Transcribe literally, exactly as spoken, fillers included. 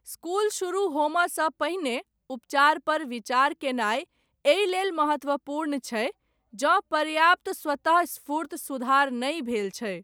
School शुरू होमयसँ पहिने उपचार पर विचार कयनाय एहि लेल महत्वपूर्ण छै जँ पर्याप्त स्वतःस्फूर्त सुधार नहि भेल छै।